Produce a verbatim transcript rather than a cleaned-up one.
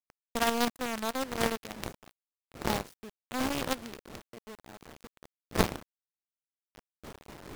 But I answer another word against it. I will speak only of you, is it else?